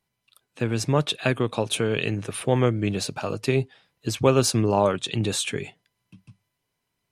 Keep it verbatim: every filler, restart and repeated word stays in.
There is much agriculture in the former municipality, as well as some large industry.